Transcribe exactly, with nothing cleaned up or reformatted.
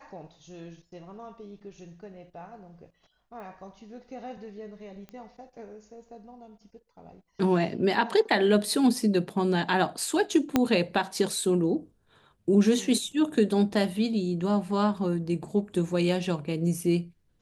compte. Je, je- c'est vraiment un pays que je ne connais pas. Donc, euh, voilà, quand tu veux que tes rêves deviennent réalité, en fait, euh, ça, ça demande un petit peu de travail. Ouais, mais après, tu as l'option aussi de prendre... un- Alors, soit tu pourrais partir solo, ou je suis Mhm. sûre que dans ta ville, il doit y avoir euh, des groupes de voyage organisés.